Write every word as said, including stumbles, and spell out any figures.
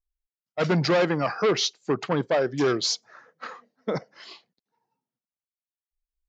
I've been driving a hearse for twenty-five years.